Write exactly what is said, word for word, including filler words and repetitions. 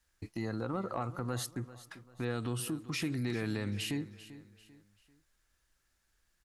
yerler var. Arkadaşlık veya dostluk bu şekilde ilerleyen bir şey.